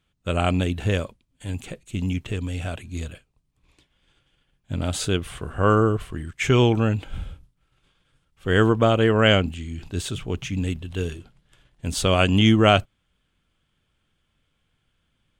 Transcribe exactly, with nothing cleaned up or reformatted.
that I need help, and ca- can you tell me how to get it? And I said, for her, for your children, for everybody around you, this is what you need to do. And so I knew right